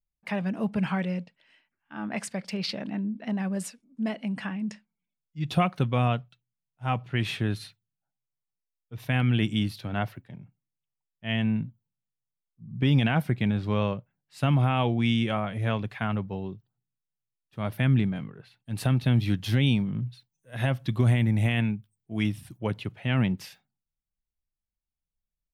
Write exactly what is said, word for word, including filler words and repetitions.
kind of an open-hearted um, expectation, and and I was met in kind. You talked about how precious a family is to an African, and being an African as well, somehow we are held accountable to our family members, and sometimes your dreams have to go hand in hand with what your parents